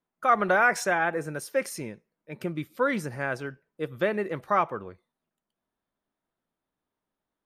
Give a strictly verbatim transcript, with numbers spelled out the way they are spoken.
Carbon dioxide is an asphyxiant and can be a freezing hazard if vented improperly.